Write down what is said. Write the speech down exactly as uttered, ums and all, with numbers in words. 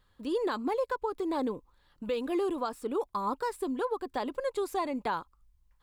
The నమ్మలేకపోతున్నాను! బెంగళూరు వాసులు ఆకాశంలో ఒక తలుపును చూశారంట!